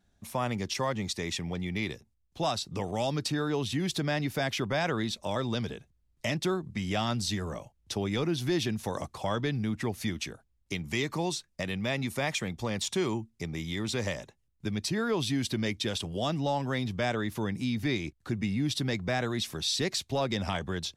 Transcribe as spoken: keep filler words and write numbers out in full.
finding a charging station when you need it. Plus, the raw materials used to manufacture batteries are limited. Enter Beyond Zero, Toyota's vision for a carbon-neutral future. In vehicles and in manufacturing plants, too, in the years ahead. The materials used to make just one long-range battery for an E V could be used to make batteries for six plug-in hybrids